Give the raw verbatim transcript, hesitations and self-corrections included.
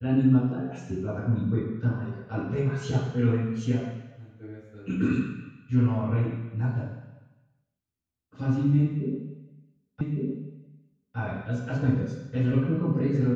La anécdota, gasté plata con hijo de puta, marica. al- Demasiado, pero demasiado. ¿Cuánto gastaste? Yo no ahorré nada. Fácilmente, a ver, haz, haz cuentas. Eso es lo que me compré, eso